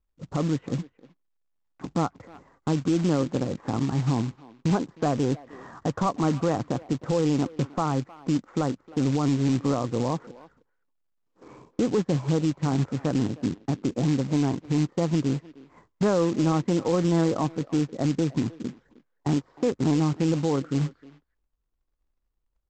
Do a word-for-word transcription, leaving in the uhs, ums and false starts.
the publisher. But I did know that I had found my home. Once, that is, I caught my breath after toiling up the five steep flights to the one-room Virago office. It was a heady time for feminism at the end of the nineteen seventies, though not in ordinary offices and businesses, and certainly not in the boardroom.